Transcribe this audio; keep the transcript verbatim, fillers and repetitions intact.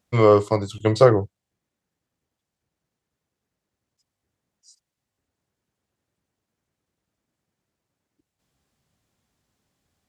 euh, enfin des trucs comme ça, quoi.